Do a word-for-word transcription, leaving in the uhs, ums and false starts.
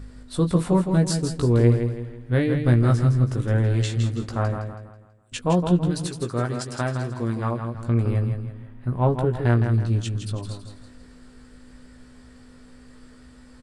So the fortnight slipped away, varied by nothing but the variation of the tide, which altered Mister Bugatti's time of going out and coming in, and altered handling engagements also.